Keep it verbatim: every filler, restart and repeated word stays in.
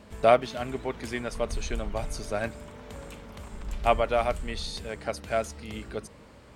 Da habe ich ein Angebot gesehen, das war zu schön, um wahr zu sein. Aber da hat mich äh, Kaspersky Gott